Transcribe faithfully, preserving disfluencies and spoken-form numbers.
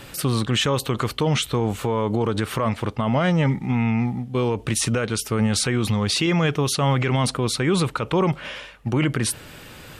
заключалась только в том, что в городе Франкфурт на Майне было председательствование союзного сейма этого самого Германского союза, в котором были представлены